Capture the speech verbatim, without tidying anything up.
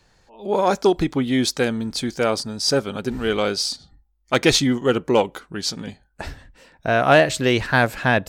Well, I thought people used them in two thousand seven. I didn't realise. I guess you read a blog recently. uh, I actually have had